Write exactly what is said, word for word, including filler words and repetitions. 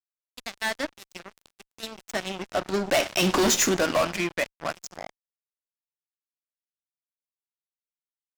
In another video, the team returning with a blue bag and goes through the laundry bag once more.